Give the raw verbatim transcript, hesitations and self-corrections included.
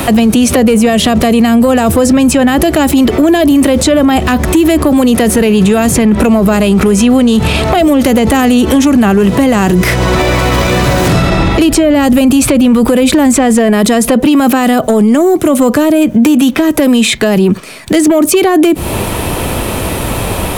Adventistă de ziua șaptea din Angola a fost menționată ca fiind una dintre cele mai active comunități religioase în promovarea incluziunii. Mai multe detalii în jurnalul Pe Larg. Liceele adventiste din București lansează în această primăvară o nouă provocare dedicată mișcării. Dezmorțirea de